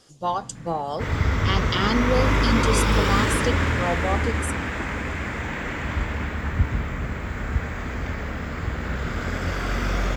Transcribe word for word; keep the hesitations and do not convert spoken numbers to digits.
Bot Ball, an annual interscholastic robotics